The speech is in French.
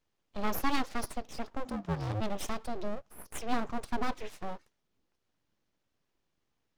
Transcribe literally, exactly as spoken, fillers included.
La seule infrastructure contemporaine est le château d'eau, situé en contrebas plus fort.